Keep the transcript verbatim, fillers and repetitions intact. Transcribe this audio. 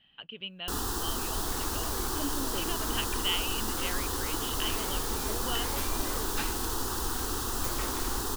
giving them while you're on the go. Pick up a pack today in the Dairy Fridge at your local Woolworths.